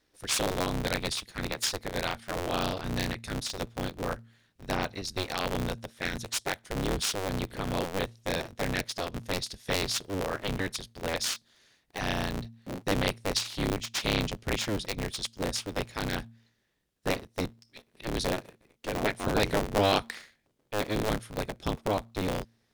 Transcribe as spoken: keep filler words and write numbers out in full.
for so long that I guess you kind of get sick of it after a while, and then it comes to the point where that is the album that the fans expect from you. So when you come out with the, their next album, Face to Face or Ignorance is Bliss, and they make this huge change, I'm pretty sure it was Ignorance is Bliss, where they kind of, they, they, it was a, it went from like a rock, it went from like a punk rock deal